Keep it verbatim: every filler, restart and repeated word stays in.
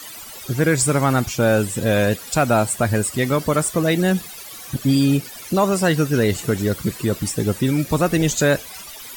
wyreżyserowana przez e, Chada Stahelskiego po raz kolejny i no w zasadzie to tyle, jeśli chodzi o krótki opis tego filmu. Poza tym jeszcze